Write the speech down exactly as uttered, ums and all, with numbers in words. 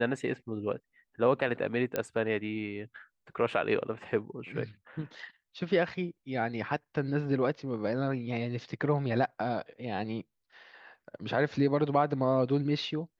ده ناسي اسمه دلوقتي، اللي هو كانت أميرة اسبانيا دي، تكراش عليه ولا بتحبه مش فاكر. شوف يا اخي، يعني حتى الناس دلوقتي ما بقينا يعني نفتكرهم يا لا، يعني مش عارف ليه برضو بعد ما دول مشيوا